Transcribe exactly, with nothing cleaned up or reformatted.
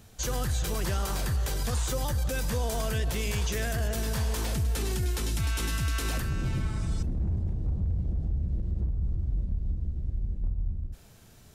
شد swoja تا صبح بار دیگه